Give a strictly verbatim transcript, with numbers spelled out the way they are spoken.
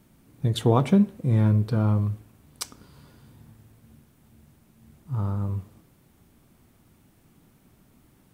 Thanks for watching, and um, um,